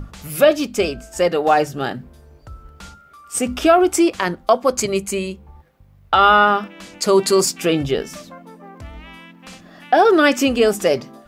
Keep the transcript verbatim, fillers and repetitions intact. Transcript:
"Vegetate," said the wise man. Security and opportunity are total strangers. Earl Nightingale said,